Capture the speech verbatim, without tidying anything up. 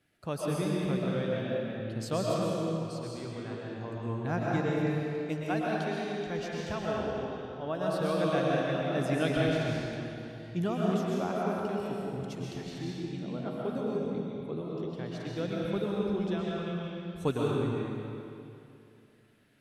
کاسبی تایگرای لندن کساد شد، کاسبی هلندی ها رونق گرفت، اینقدر که کشتی کم آمد آمدن سراغ لندنیان از اینا کشتی اینا هم بهشون برخورد که خب چون کشتی اینا برای خودمون بریم، خودمون که کشتی داریم خودمون پول جمع کنیم خودمون بریم.